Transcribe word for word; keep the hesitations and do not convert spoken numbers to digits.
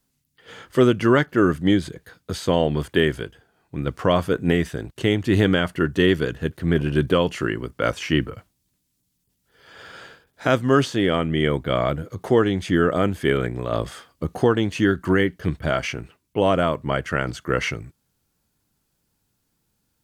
For the director of music, a psalm of David, when the prophet Nathan came to him after David had committed adultery with Bathsheba. Have mercy on me, O God, according to your unfailing love, according to your great compassion. Blot out my transgression.